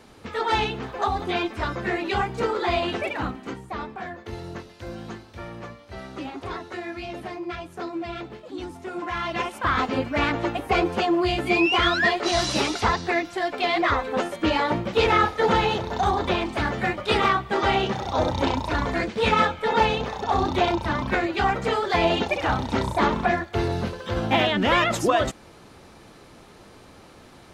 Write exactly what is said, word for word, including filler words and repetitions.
The way, old and tougher, you're too late. Come to supper. Dan Tuffer is a nice old man. He used to ride our spotted ram. It sent him whizzing down the hill. Dan Tuffer took an awful spill. Get out the way, old Dan Tuffer. Get out the way, old Dan Tuffer. Get out the way, old Dan Tuffer. You're too late to come to supper. And that's what